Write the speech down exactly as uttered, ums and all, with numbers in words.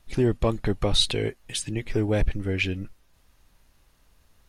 Nuclear Bunker Buster is the nuclear weapon version.